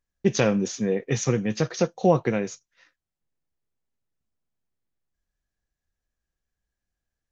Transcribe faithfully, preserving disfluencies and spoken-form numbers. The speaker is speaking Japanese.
出ちゃうんですね。え、それめちゃくちゃ怖くないですか？